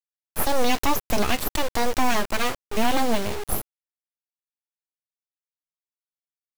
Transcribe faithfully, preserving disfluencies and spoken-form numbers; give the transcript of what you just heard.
son nietos del ex cantante de ópera Leonard Williams.